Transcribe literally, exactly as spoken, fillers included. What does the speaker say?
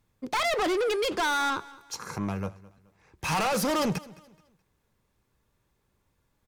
따라버리는 겁니까? 참말로 파라솔은